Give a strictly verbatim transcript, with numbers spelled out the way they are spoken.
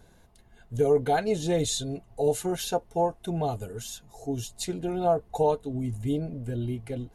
The organization offers support to mothers whose children are caught within the legal